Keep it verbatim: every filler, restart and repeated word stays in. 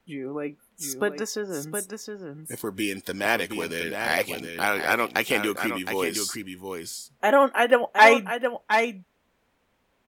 you like you, split like, decisions. Split decisions. If we're being thematic being with it, I can. It, I, I, I don't. I can't do a creepy voice. I can't do a creepy voice. I don't. I don't. I. I don't. I.